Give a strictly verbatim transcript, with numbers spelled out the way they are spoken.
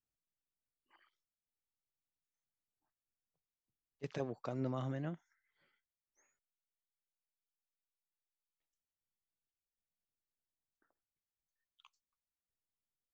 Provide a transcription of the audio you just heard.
¿Qué estás buscando más o menos?